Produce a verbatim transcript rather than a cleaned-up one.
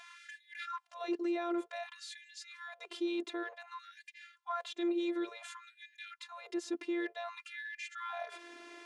Dude hopped lightly out of bed as soon as he heard the key turned in the lock, watched him eagerly from the window till he disappeared down the carriage drive.